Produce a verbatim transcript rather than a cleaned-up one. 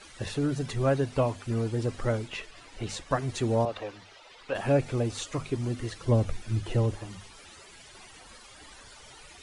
As soon as the two-headed dog knew of his approach, he sprang toward him, but Hercules struck him with his club and killed him.